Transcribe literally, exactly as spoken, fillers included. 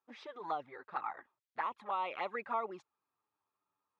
You should love your car. That's why every car we